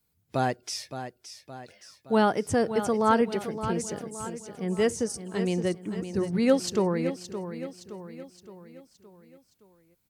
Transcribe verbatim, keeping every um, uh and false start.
But, but, but, well, it's a, well, it's a lot it's of a, different well, cases. Of different cases. And this is, and I mean, the, I mean, the, the real story, real story, real story, real story, real story.